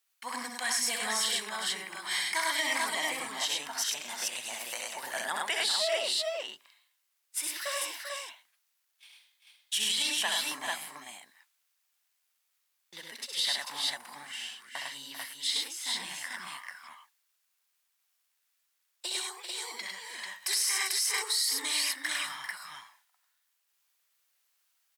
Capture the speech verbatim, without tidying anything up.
Pour ne pas se faire manger, manger, car elle avait mangé parce qu'elle n'avait rien fait pour l'en empêcher. C'est vrai, c'est vrai. Jugez par vous-même. Le petit chaperon rouge arrive chez sa mère. Et où, et où de, de sa douce mère grand.